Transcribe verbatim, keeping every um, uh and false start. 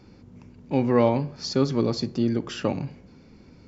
overall sales velocity looks strong